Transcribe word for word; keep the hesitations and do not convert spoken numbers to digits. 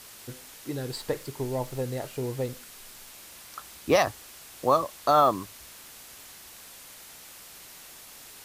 you know, the spectacle rather than the actual event. Yeah. Well, um,